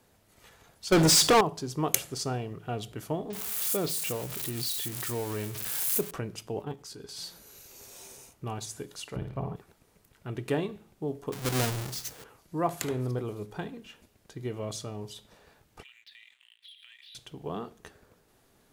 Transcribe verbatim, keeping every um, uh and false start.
So the start is much the same as before. First job is to draw in the principal axis. Nice thick straight line. And again, we'll put the lens roughly in the middle of the page to give ourselves plenty of space to work.